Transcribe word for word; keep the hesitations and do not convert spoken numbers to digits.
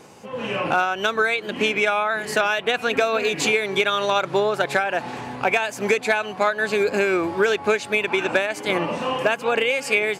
Uh, number eight in the P B R, so I definitely go each year and get on a lot of bulls. I try to, I got some good traveling partners who, who really push me to be the best, and that's what it is here.